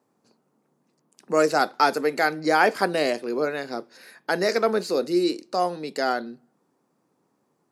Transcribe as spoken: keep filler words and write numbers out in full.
บริษัทอาจจะเป็นการย้ายแผนกหรือว่านะครับอันนี้ก็ต้องเป็นส่วนที่ต้องมีการ